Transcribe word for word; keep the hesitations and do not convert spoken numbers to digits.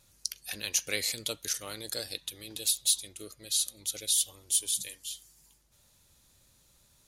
Ein entsprechender Beschleuniger hätte mindestens den Durchmesser unseres Sonnensystems.